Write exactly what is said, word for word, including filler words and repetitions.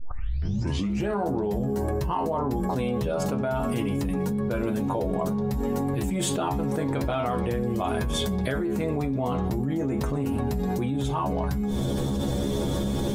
As a general rule, hot water will clean just about anything better than cold water. If you stop and think about our daily lives, everything we want really clean, we use hot water.